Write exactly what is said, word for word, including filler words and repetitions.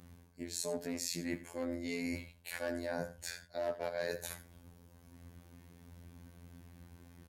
Ils sont ainsi les premiers crâniates à apparaître.